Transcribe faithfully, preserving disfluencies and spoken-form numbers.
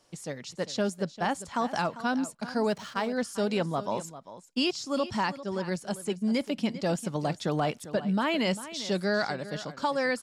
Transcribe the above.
research that shows the best health outcomes occur with higher sodium levels. Each little pack delivers a significant dose of electrolytes, but minus sugar, artificial colors,